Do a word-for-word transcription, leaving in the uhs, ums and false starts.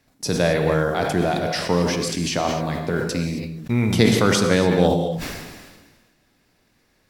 today where I threw that atrocious tee shot on like thirteen, mm. kick first available.